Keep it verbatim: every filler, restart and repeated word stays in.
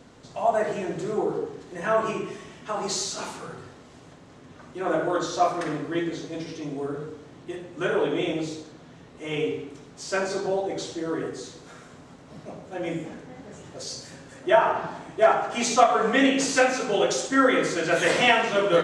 all that he endured, and how he, how he suffered. You know, that word suffering in the Greek is an interesting word. It literally means a sensible experience. I mean, yeah, yeah. He suffered many sensible experiences at the hands of the